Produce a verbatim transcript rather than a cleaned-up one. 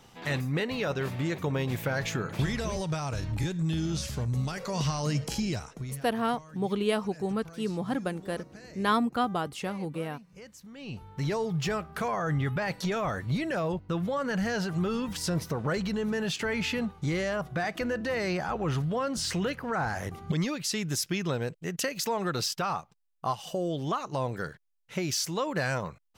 and many other vehicle manufacturers. Read all about it. Good news from Michael Holley Kia. इस तरह मुगलिया हुकूमत की मुहर बनकर नाम का बादशाह हो गया. It's me, the old junk car in your backyard. You know, the one that hasn't moved since the Reagan administration. Yeah, back in the day, I was one slick ride. When you exceed the speed limit, it takes longer to stop. A whole lot longer. Hey, slow down.